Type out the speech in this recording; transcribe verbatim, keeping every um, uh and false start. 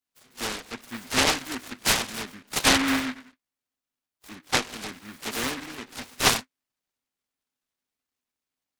episodi e si parla di Sini, il popolo di Israele,